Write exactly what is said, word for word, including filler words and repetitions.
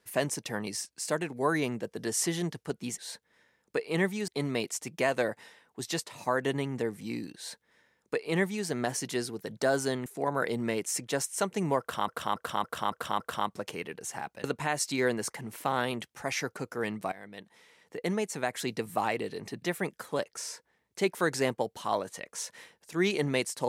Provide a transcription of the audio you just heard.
Defense attorneys started worrying that the decision to put these but interviews inmates together was just hardening their views. But interviews and messages with a dozen former inmates suggest something more comp, comp, comp, comp, comp, complicated has happened. For the past year in this confined pressure cooker environment, the inmates have actually divided into different cliques. Take, for example, politics. Three inmates told